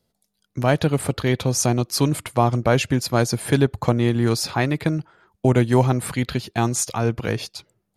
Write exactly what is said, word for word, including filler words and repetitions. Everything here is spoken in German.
Weitere Vertreter seiner Zunft waren beispielsweise Philipp Cornelius Heineken oder Johann Friedrich Ernst Albrecht.